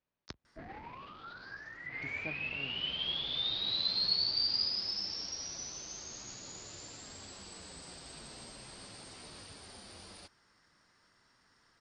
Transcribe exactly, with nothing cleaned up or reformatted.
Бесогон.